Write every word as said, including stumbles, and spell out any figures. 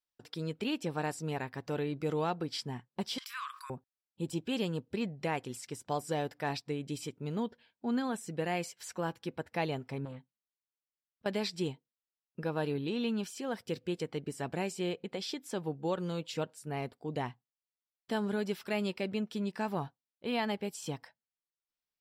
не третьего размера, которые беру обычно, а четверку. И теперь они предательски сползают каждые десять минут, уныло собираясь в складки под коленками. «Подожди», — говорю Лиле, не в силах терпеть это безобразие и тащиться в уборную черт знает куда. «Там вроде в крайней кабинке никого, я на пять сек».